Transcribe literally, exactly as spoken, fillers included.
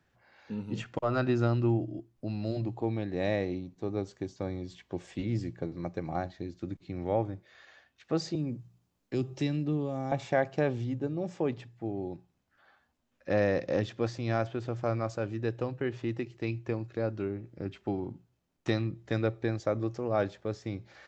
E, Uhum. tipo, analisando o o mundo como ele é e todas as questões, tipo, físicas, matemáticas, tudo que envolvem, tipo assim, eu tendo a achar que a vida não foi, tipo, é, é tipo assim, as pessoas falam, nossa, a vida é tão perfeita que tem que ter um criador. Eu, tipo, tendo, tendo a pensar do outro lado, tipo assim.